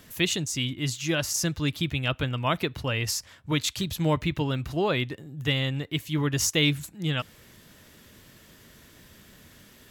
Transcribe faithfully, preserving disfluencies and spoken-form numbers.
Efficiency is just simply keeping up in the marketplace, which keeps more people employed than if you were to stay, you know.